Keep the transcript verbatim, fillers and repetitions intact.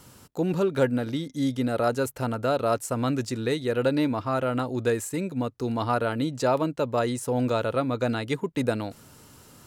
ಕುಂಭಲ್ಗಢ್ನಲ್ಲಿ ಈಗಿನ ರಾಜಸ್ಥಾನದ ರಾಜ್ಸಮಂದ್ ಜಿಲ್ಲೆ ಎರಡನೇ ಮಹಾರಾಣಾ ಉದಯ್ ಸಿಂಗ್ ಮತ್ತು ಮಹಾರಾಣಿ ಜಾವಂತ ಬಾಯಿ ಸೋಂಗಾರರ ಮಗನಾಗಿ ಹುಟ್ಟಿದನು.